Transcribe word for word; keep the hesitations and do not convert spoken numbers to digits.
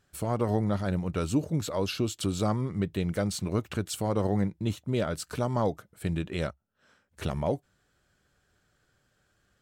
Forderung nach einem Untersuchungsausschuss zusammen mit den ganzen Rücktrittsforderungen nicht mehr als Klamauk, findet er. Klamauk